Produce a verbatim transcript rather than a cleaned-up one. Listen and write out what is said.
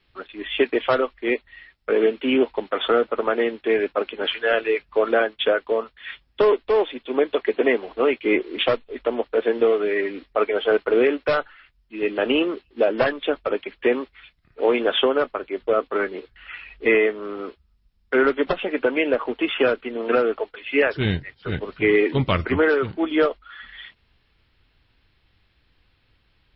es decir, siete faros que preventivos, con personal permanente de parques nacionales, con lancha, con todo, todos los instrumentos que tenemos, ¿no? Y que ya estamos trayendo del Parque Nacional del Predelta y del Lanín, las lanchas para que estén hoy en la zona para que puedan prevenir. Eh, pero lo que pasa es que también la justicia tiene un grado de complicidad sí, en esto, sí, porque el primero de julio